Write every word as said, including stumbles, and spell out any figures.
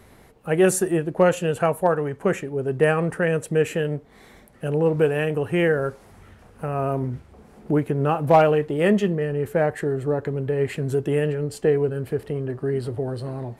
I guess the, the question is, how far do we push it with a down transmission and a little bit of angle here? Um, we can not violate the engine manufacturer's recommendations that the engine stay within fifteen degrees of horizontal.